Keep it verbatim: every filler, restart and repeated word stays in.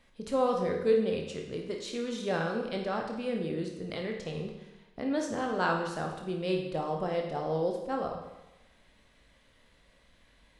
He told her good-naturedly that she was young and ought to be amused and entertained, and must not allow herself to be made dull by a dull old fellow.